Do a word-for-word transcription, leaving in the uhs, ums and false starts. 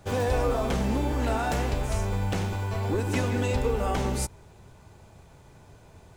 Pale on moonlight with your maple arms.